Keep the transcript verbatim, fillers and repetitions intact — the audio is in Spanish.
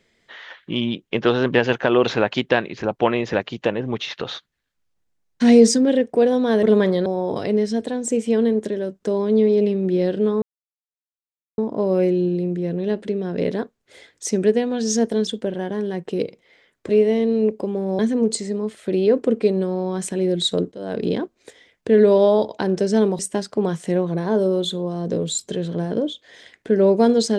Y entonces empieza a hacer calor, se la quitan y se la ponen y se la quitan, es muy chistoso. Ay, eso me recuerda, madre, por la mañana, como en esa transición entre el otoño y el invierno, o el invierno y la primavera, siempre tenemos esa trans súper rara en la que piden como hace muchísimo frío porque no ha salido el sol todavía, pero luego, entonces a lo mejor estás como a cero grados o a dos tres grados, pero luego cuando sale